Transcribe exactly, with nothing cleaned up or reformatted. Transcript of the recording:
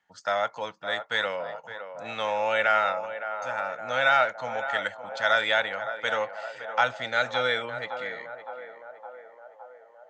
gustaba Coldplay, pero no era, o sea, no era como que lo escuchara a diario, pero al final yo deduje que